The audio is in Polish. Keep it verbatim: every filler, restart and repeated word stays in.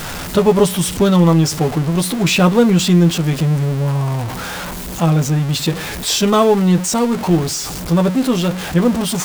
to po prostu spłynął na mnie spokój. Po prostu usiadłem już innym człowiekiem i mówię, wow, ale zajebiście. Trzymało mnie cały kurs. To nawet nie to, że ja byłem po prostu w